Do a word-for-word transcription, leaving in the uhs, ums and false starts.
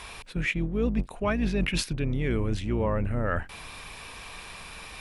So she will be quite as interested in you as you are in her.